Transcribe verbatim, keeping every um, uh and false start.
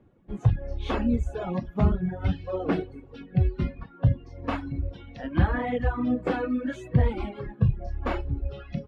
She's so vulnerable, and I don't understand.